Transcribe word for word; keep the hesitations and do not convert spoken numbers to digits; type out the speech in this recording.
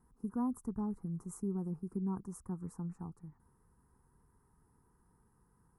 He glanced about him to see whether he could not discover some shelter.